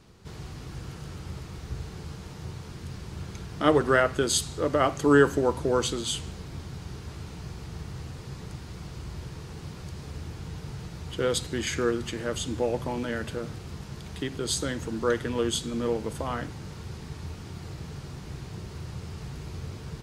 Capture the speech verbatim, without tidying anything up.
I would wrap this about three or four courses. Just to be sure that you have some bulk on there to keep this thing from breaking loose in the middle of a fight.